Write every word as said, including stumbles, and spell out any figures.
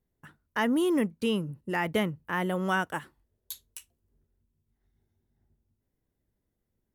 Aminuddin Ladan Alan Waƙa